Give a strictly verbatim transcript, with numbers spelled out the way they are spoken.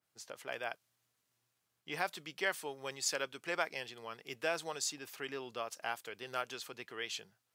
and stuff like that. You have to be careful when you set up the playback engine one. It does want to see the three little dots after. They're not just for decoration.